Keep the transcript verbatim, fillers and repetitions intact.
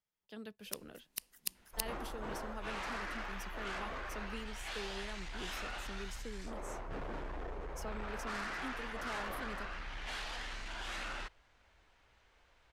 personer. Det här är personer som har väldigt höga tankar om sig själva, som vill stå i rampljuset, som vill synas, som liksom inte riktigt har funnit